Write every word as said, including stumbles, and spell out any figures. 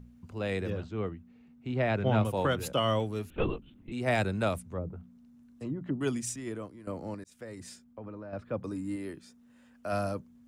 played in yeah. Missouri. He had Former enough over prep there. Star over at Phillips. He had enough, brother. And you could really see it on, you know, on his face over the last couple of years. Uh,